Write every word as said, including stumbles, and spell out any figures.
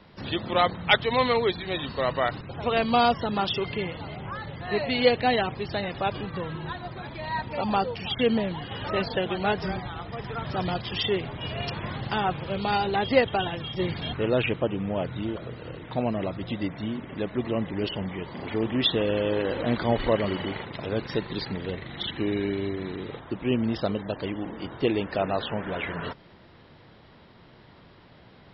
Je crois, actuellement même aussi, mais je ne crois pas. Vraiment, ça m'a choqué. Depuis hier, quand il a fait ça, il n'y a pas pu dormir. Ça m'a touché même. C'est sérieusement dit. Ça m'a touché. Ah, vraiment, la vie est paralysée. Et là, je n'ai pas de mots à dire. Comme on a l'habitude de dire, les plus grandes douleurs sont dures. Aujourd'hui, c'est un grand froid dans le dos avec cette triste nouvelle. Parce que le Premier ministre Ahmed Bakayoko était l'incarnation de la jeunesse.